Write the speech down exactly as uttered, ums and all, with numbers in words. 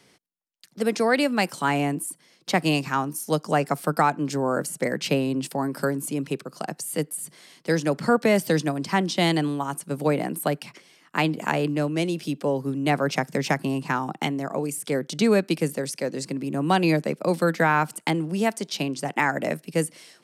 The majority of my clients' checking accounts look like a forgotten drawer of spare change, foreign currency, and paper clips. It's there's no purpose, there's no intention, and lots of avoidance. Like I, I know many people who never check their checking account, and they're always scared to do it because they're scared there's going to be no money or they've overdraft. And we have to change that narrative, because